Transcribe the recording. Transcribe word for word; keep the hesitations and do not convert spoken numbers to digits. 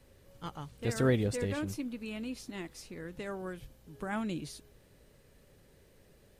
Uh-uh. Just there, a radio there station. There don't seem to be any snacks here. There were brownies.